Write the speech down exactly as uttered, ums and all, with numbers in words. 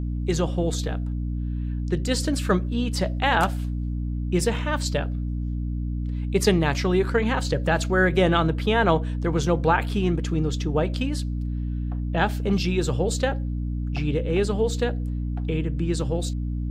is a whole step. The distance from E to F is a half step. It's a naturally occurring half step. That's where, again, on the piano, there was no black key in between those two white keys. F and G is a whole step. G to A is a whole step. A to B is a whole step.